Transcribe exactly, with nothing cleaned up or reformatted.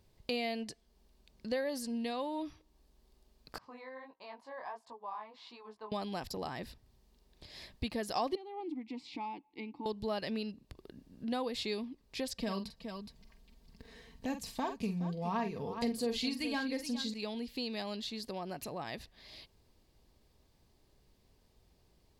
And there is no clear answer as to why she was the one left alive. Because all the other ones were just shot in cold blood. I mean, no issue. Just killed. Killed. That's fucking, that's fucking wild. wild. And so she's the youngest, she's the and she's the only female, and she's the one that's alive.